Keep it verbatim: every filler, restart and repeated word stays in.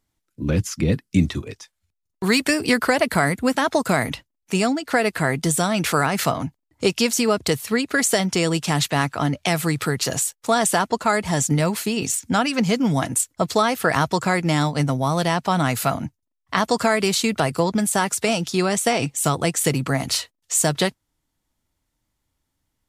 Let's get into it. Reboot your credit card with Apple Card, the only credit card designed for iPhone. It gives you up to three percent daily cash back on every purchase. Plus, Apple Card has no fees, not even hidden ones. Apply for Apple Card now in the Wallet app on iPhone. Apple Card issued by Goldman Sachs Bank U S A, Salt Lake City branch. Subject